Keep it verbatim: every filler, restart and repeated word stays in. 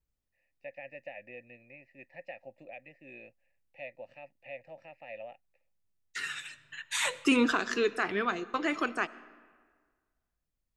จากการจะจ่ายเดือนหนึ่งนี่คือถ้าจ่ายครบทุกแอปนี่คือแพงกว่าค่าแพงเท่าค่าไฟแล้วอะจริงค่ะคือจ่ายไม่ไหวต้องให้คนจ่าย